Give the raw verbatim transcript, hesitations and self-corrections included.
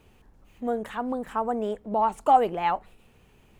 มึงคะมึงคะวันนี้บอสกอลอีกแล้ว